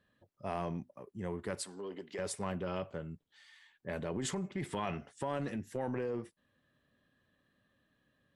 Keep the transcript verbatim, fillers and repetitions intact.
Um, you know, we've got some really good guests lined up, and and uh, we just want it to be fun, fun, informative.